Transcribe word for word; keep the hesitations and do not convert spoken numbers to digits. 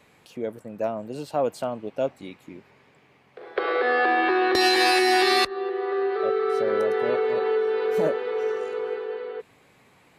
cue everything down. This is how it sounds without the E Q. Oh, sorry about that.